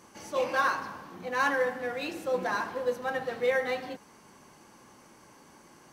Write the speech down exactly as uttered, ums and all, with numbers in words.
Soldat, in honor of Marie Soldat, who was one of the rare nineteen